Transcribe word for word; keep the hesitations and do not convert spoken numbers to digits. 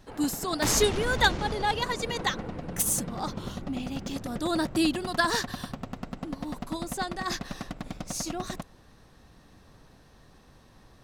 物騒な手榴弾まで投げ始めた。くそ、命令系統はどうなっているのだ。もう降参だ。白旗